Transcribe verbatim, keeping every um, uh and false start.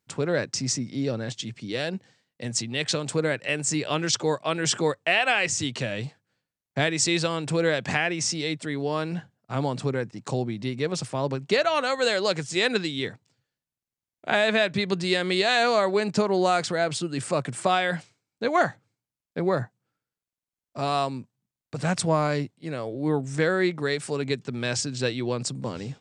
Twitter at T C E on S G P N. N C Nicks on Twitter at N C underscore underscore N I C K. Patty C's on Twitter at Patty C eight three one. I'm on Twitter at the Colby D. Give us a follow, but get on over there. Look, it's the end of the year. I've had people D M me, oh, our win total locks were absolutely fucking fire. They were, they were. Um, but that's why, you know, we're very grateful to get the message that you won some money.